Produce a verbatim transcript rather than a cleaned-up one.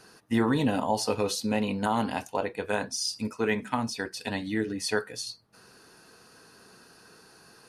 The arena also hosts many non-athletic events, including concerts and a yearly circus.